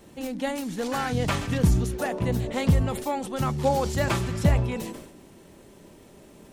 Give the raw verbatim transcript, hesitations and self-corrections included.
Games, you're lying, disrespecting, hanging the phones when I call just to check in.